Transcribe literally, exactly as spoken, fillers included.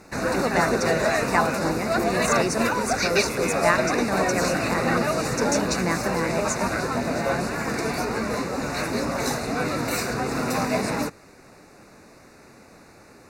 To go back to California, he stays on the East Coast, goes back to the military academy to teach mathematics.